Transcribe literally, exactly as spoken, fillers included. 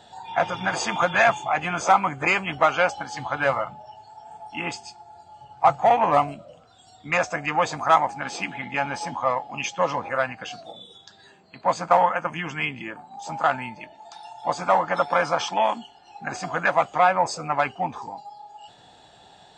Этот Нарсимха-Дев один из самых древних божеств Нарсимха-Дева. Есть под Ковалом место, где восемь храмов Нарсимхи, где Нарсимха уничтожил Хираньякашипу. И после того, это в Южной Индии, в Центральной Индии. После того, как это произошло, Нарсимха-Дев отправился на Вайкунтху.